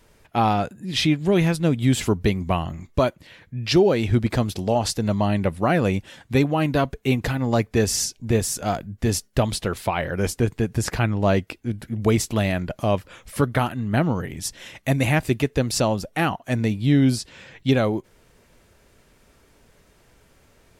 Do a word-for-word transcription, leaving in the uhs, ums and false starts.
Uh, she really has no use for Bing Bong. But Joy, who becomes lost in the mind of Riley, they wind up in kind of like this this uh, this dumpster fire, this this, this kind of like wasteland of forgotten memories, and they have to get themselves out. And they use, you know,